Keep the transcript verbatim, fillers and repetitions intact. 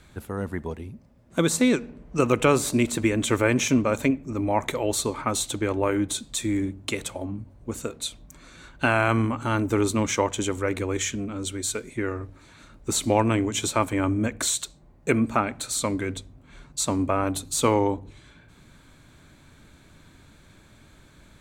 for everybody? I would say that there does need to be intervention, but I think the market also has to be allowed to get on with it. Um, and there is no shortage of regulation as we sit here this morning, which is having a mixed impact, some good, some bad. So